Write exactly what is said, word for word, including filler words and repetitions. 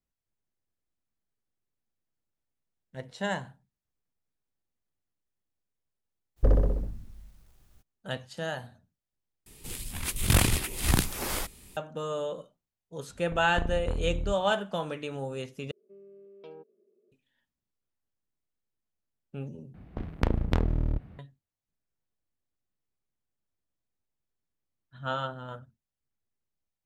अच्छा। अच्छा। अब उसके बाद एक दो और कॉमेडी मूवीज थी। हाँ हाँ।